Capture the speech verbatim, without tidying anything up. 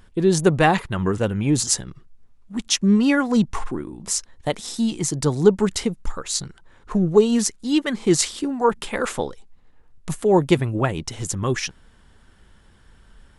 It is the back number that amuses him, which merely proves that he is a deliberative person who weighs even his humor carefully before giving way to his emotion.